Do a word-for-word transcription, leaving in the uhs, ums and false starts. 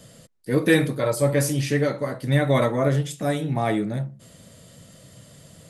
Eu tento, cara, só que assim, chega que nem agora. Agora a gente tá em maio, né?